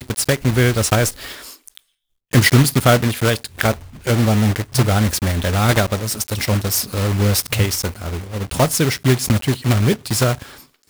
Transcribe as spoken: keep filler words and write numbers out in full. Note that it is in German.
bezwecken will. Das heißt, im schlimmsten Fall bin ich vielleicht gerade irgendwann dann zu gar nichts mehr in der Lage, aber das ist dann schon das äh, Worst-Case-Szenario. Aber trotzdem spielt es natürlich immer mit, dieser